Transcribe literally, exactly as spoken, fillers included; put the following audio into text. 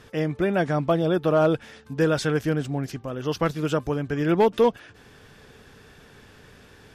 en plena campaña electoral de las elecciones municipales. Los partidos ya pueden pedir el voto.